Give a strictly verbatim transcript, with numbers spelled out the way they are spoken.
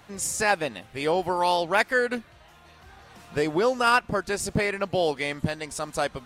and seven, the overall record. They will not participate in a bowl game pending some type of